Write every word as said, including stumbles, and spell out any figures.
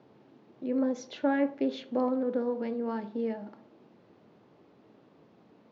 YOU must Try Fishball Noodle when YOU Are here